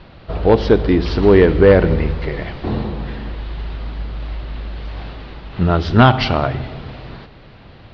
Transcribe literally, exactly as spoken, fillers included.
podsjeti svoje vernike na značaj